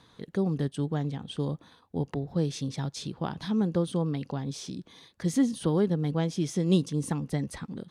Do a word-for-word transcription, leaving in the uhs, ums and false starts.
跟我们的主管讲说我不会行销企划，他们都说没关系。可是所谓的没关系是你已经上战场了，